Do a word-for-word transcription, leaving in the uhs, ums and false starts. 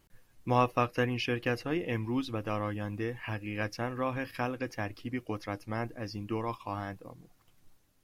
موفق ترین شرکت‌های امروز و در آینده حقیقتاً راه خلق ترکیبی قدرتمند از این دو را خواهند آموخت.